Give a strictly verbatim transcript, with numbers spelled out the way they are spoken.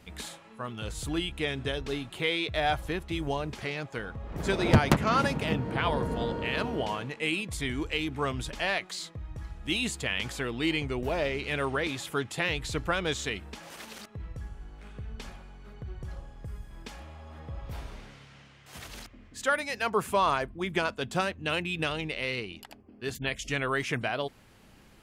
From the sleek and deadly K F fifty-one Panther to the iconic and powerful M one A two Abrams X, these tanks are leading the way in a race for tank supremacy. Starting at number five, we've got the Type ninety-nine A. This next-generation battle